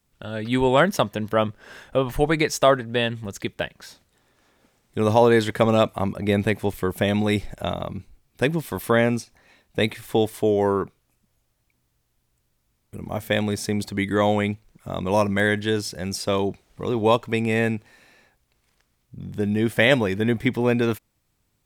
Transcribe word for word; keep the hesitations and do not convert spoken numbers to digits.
uh, you will learn something from. But before we get started, Ben, let's give thanks. You know, the holidays are coming up. I'm, again, thankful for family, um, thankful for friends, thankful for, you know, my family seems to be growing, um, a lot of marriages, and so really welcoming in the new family, the new people into the